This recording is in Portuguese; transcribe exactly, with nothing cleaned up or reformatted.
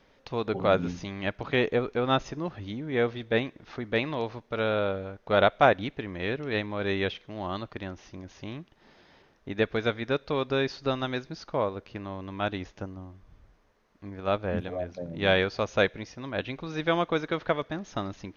Toda quase Ou- assim. É porque eu, eu nasci no Rio e eu vi bem, fui bem novo pra Guarapari primeiro, e aí morei acho que um ano, criancinha assim. E depois a vida toda estudando na mesma escola, aqui no, no Marista, no, em Vila Velha Vila mesmo. E Velha. aí eu só saí pro ensino médio. Inclusive é uma coisa que eu ficava pensando, assim,